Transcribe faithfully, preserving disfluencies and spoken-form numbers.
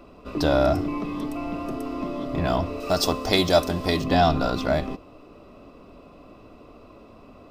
uh, you know, that's what page up and page down does, right?